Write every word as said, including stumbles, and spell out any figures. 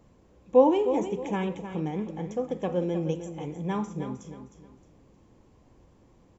Boeing has declined to comment until the government makes an announcement.